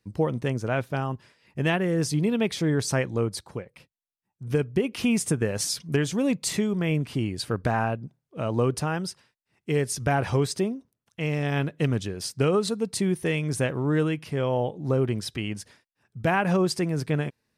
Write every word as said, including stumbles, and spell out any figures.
important things that I've found. And that is, you need to make sure your site loads quick. The big keys to this, there's really two main keys for bad uh, load times. It's bad hosting and images. Those are the two things that really kill loading speeds. Bad hosting is going to